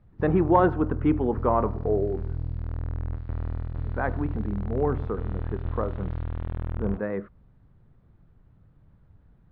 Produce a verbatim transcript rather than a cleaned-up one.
than he was with the people of God of old. In fact, we can be more certain of his presence than they.